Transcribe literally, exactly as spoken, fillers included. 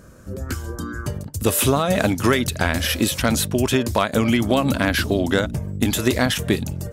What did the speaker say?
The fly and grate ash is transported by only one ash auger into the ash bin.